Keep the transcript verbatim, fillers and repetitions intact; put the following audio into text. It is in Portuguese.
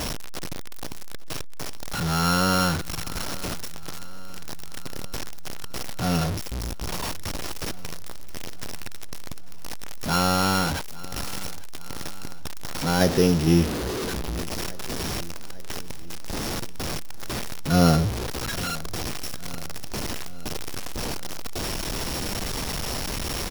Ah. Ah. Ah. Ah, entendi. Ah.